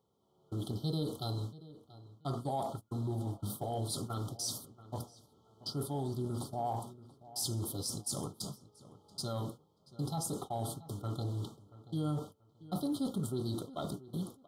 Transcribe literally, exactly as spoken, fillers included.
We can hit it, and a lot of removal revolves around this triple lunar claw, Sunfist, and so on. So, fantastic call for the Burgund here. I think it could really go by the way.